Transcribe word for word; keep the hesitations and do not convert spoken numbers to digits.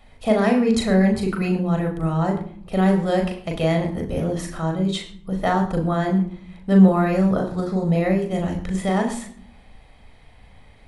Can I return to Greenwater Broad? Can I look again at the bailiff's cottage without the one memorial of little Mary that I possess?